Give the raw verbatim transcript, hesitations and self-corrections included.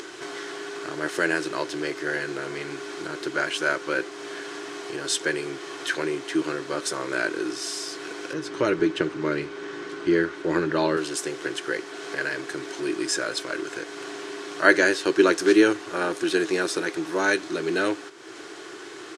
Uh, my friend has an Ultimaker, and I mean, not to bash that, but you know, spending twenty-two hundred bucks on that is is quite a big chunk of money. Here, four hundred dollars. This thing prints great, and I am completely satisfied with it. All right, guys. Hope you liked the video. Uh, if there's anything else that I can provide, let me know.